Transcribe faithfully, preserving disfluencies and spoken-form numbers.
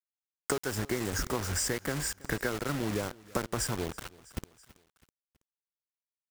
totes aquelles coses seques que cal remullar per passar boca.